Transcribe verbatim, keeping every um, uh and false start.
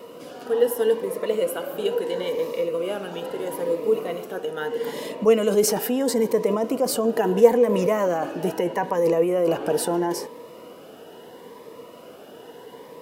¿Cuáles son los principales desafíos que tiene el, el gobierno, el Ministerio de Salud Pública en esta temática? Bueno, los desafíos en esta temática son cambiar la mirada de esta etapa de la vida de las personas